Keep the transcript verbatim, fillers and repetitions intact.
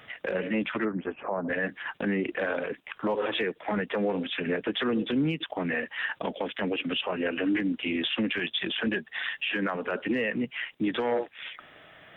내주를 저네 아니 로카시 권의 정보를 무시해 저런 좀이 권의 고스 정보 좀 처리할 렘림기 순주지 순대 쉬나보다 되네 니도